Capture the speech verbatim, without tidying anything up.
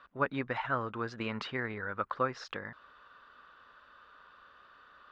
What you beheld was the interior of a cloister.